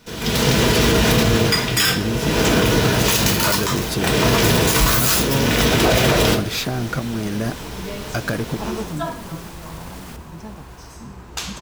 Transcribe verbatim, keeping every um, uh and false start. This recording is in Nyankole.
Shanka mwenda akariko